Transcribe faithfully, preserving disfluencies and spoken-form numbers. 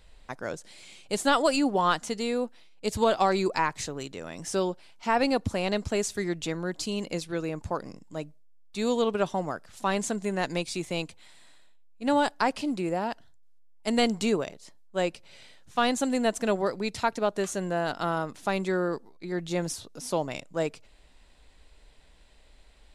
macros. It's not what you want to do. It's what are you actually doing? So having a plan in place for your gym routine is really important. Like, do a little bit of homework. Find something that makes you think, you know what, I can do that, and then do it. Like, find something that's going to work. We talked about this in the um, find your your gym soulmate. Like,